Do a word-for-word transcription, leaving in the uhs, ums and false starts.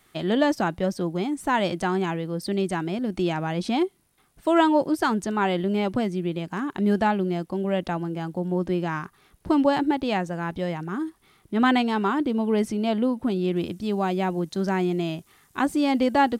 လွတ်လပ်စွာပြောဆိုခွင့်စတဲ့အကြောင်းအရာတွေကိုဆွေးနွေးကြမယ်လို့သိရပါတယ်ရှင်။ဖိုရမ်ကိုဦးဆောင်ကျင်းပတဲ့လူငယ်အဖွဲ့အစည်းတွေကအမျိုးသားလူငယ်ကွန်ဂရက်တာဝန်ခံကိုမိုးသွေးကဖွင့်ပွဲအမှတ်တရစကားပြောရမှာမြန်မာနိုင်ငံမှာဒီမိုကရေစီနဲ့လူ့အခွင့်အရေးတွေအပြည့်အဝရဖို့ကြိုးစားရင်းနဲ့အာဆီယံဒေသတစ်